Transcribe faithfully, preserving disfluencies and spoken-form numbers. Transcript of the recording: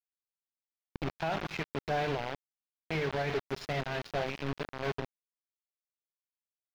In partnership with Daylight, Clear rated the San Jose Indoor Urban